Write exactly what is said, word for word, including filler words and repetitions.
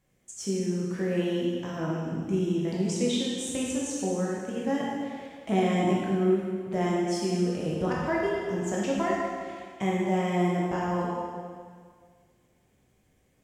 to create um, the venue spaces spaces for the event, and it grew then to a block party on Central Park, and then about